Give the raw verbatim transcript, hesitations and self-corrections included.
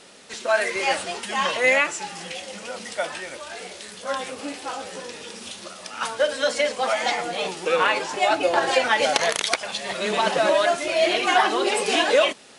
História dele. É. Não é brincadeira. Todos vocês gostam da gente. Ah, eu adoro. Eu adoro. Ele falou que eu